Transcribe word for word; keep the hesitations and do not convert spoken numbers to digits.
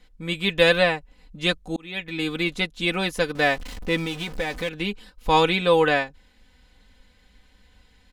मिगी डर ऐ जे courier delivery च चिर होई सकदा ऐ, ते मिगी पैकट दी फौरी लोड़ ऐ।